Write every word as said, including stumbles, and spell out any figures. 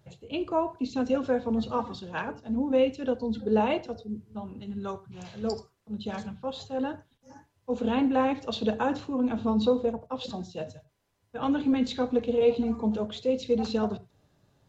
De inkoop die staat heel ver van ons af als raad. En hoe weten we dat ons beleid, dat we dan in de loop, de loop van het jaar gaan vaststellen, overeind blijft als we de uitvoering ervan zo ver op afstand zetten? Bij andere gemeenschappelijke regelingen komt ook steeds weer dezelfde